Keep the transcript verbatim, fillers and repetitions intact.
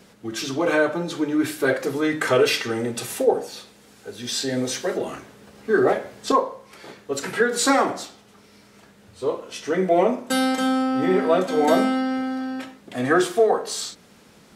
which is what happens when you effectively cut a string into fourths, as you see in the spread line here, right? So let's compare the sounds. So string one, unit length one, and here's fourths.